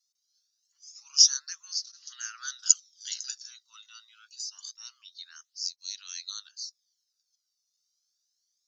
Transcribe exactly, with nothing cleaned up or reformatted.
فروشنده گفت هنرمندم. قیمت گلدانی را که ساختم میگیرم. زیبایی رایگان است.